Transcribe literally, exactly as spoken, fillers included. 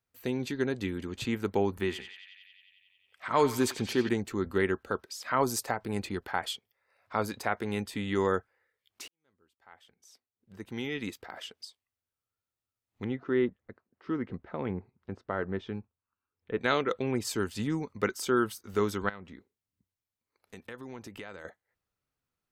things you're going to do to achieve the bold vision. How is this contributing to a greater purpose? How is this tapping into your passion? How is it tapping into your team members' passions, the community's passions? When you create a truly compelling, inspired mission, it not only serves you, but it serves those around you. And everyone together